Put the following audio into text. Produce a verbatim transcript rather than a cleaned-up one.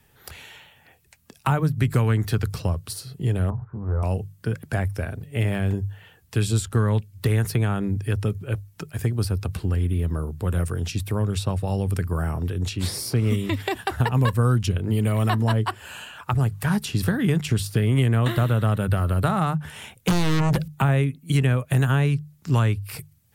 I would be going to the clubs, you know, we were all back then, and there's this girl dancing on at the, at the, I think it was at the Palladium or whatever, and she's throwing herself all over the ground, and she's singing, "I'm a Virgin," you know, and I'm like, I'm like, God, she's very interesting, you know, da da da da da da da, and I, you know, and I like,